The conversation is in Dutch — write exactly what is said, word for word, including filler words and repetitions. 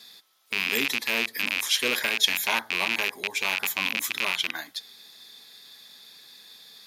Onwetendheid en onverschilligheid zijn vaak belangrijke oorzaken van onverdraagzaamheid.